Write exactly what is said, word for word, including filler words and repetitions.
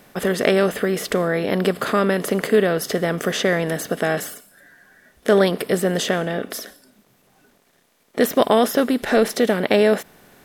author's A O three story and give comments and kudos to them for sharing this with us. The link is in the show notes. This will also be posted on A O